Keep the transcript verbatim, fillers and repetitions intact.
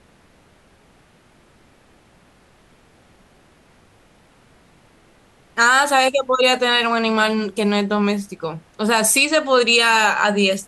Ah, ¿sabes que podría tener un animal que no es doméstico? O sea, sí se podría adiestrar.